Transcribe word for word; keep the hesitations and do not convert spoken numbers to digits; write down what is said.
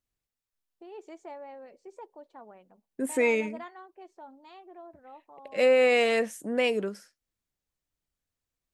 Sí, sí se ve, sí se escucha bueno. Pero los Sí, granos que son negros, rojos, es negros.